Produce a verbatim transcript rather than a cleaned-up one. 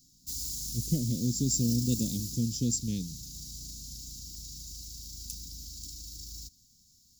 A crowd had also surrounded the unconscious man.